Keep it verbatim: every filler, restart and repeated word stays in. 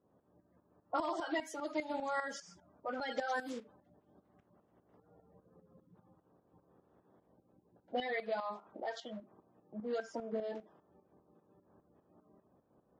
Oh, that makes it look even worse. What have I done? There we go. That should do us some good.